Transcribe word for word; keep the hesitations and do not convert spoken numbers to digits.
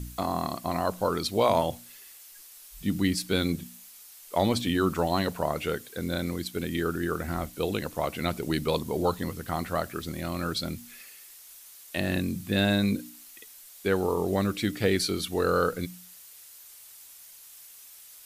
uh, on our part as well. We spend almost a year drawing a project, and then we spend a year to a year and a half building a project. Not that we build it, but working with the contractors and the owners. And and then there were one or two cases where an